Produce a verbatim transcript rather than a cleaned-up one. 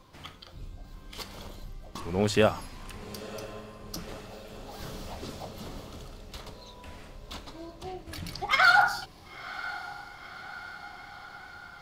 什么东西啊？